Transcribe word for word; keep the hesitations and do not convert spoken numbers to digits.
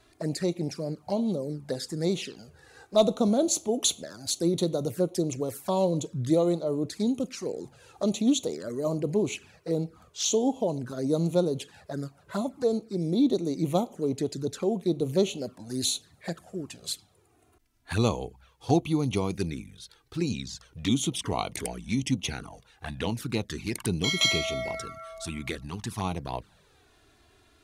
and taken to an unknown destination. Now, the command spokesman stated that the victims were found during a routine patrol on Tuesday around the bush in Sohongayan village and have been immediately evacuated to the Toge Divisional Police headquarters. Hello, hope you enjoyed the news. Please do subscribe to our YouTube channel and don't forget to hit the notification button so you get notified about